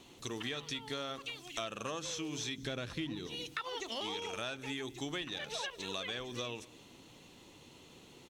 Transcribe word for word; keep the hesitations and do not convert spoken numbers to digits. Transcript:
Macrobiòtica, arrossos i carajillo. I Ràdio Cubelles, la veu del...